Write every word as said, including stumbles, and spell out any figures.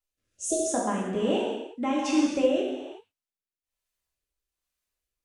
สุขสบายเด้ได้ชื่อเต้